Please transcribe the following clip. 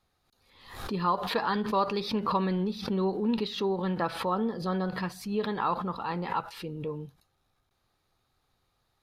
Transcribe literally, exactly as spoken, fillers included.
Die Hauptverantwortlichen kommen nicht nur ungeschoren davon, sondern kassieren auch noch eine Abfindung.